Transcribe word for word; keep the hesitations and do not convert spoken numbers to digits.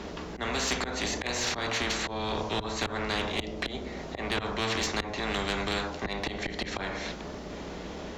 Number sequence is S five three four zero seven nine eight P and date of birth is nineteenth of November nineteen fifty-five.